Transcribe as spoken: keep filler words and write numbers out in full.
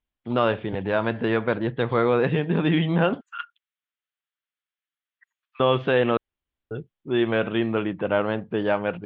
No, definitivamente yo perdí este juego de, de adivinanza. No sé, no sé. Sí, me rindo, literalmente ya me rindo.